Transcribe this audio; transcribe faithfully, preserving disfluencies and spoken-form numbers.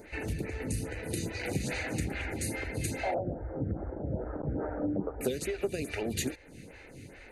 thirtieth of April to